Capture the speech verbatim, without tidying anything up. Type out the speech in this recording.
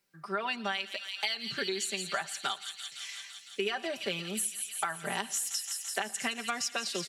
growing life and producing breast milk. The other things are rest. That's kind of our specialty.